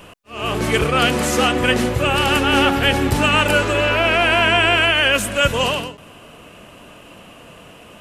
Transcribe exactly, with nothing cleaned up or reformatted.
Tierra ensangrentada en tardes de dos.